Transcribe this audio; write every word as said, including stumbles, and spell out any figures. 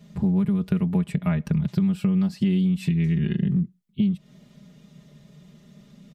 обговорювати робочі айтеми, тому що у нас є інші... інші